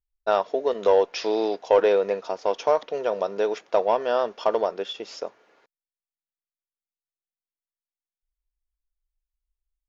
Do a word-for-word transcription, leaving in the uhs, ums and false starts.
나 혹은 너 주 거래은행 가서 청약통장 만들고 싶다고 하면 바로 만들 수 있어.